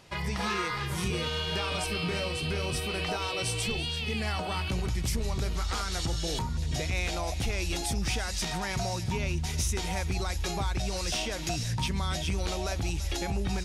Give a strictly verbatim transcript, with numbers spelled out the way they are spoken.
The year, yeah, dollars for bills, bills for the dollars too. You're now rocking with the true and living honorable. The N R K and two shots of Grandma Ye. Sit heavy like the body on a Chevy. Jumanji on the levee and movement.